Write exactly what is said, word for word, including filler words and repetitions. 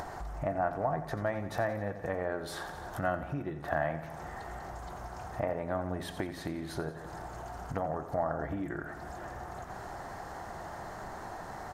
And I'd like to maintain it as an unheated tank, adding only species that don't require a heater.